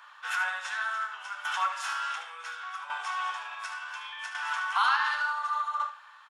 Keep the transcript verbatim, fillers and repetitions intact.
Treasure much more than gold. I love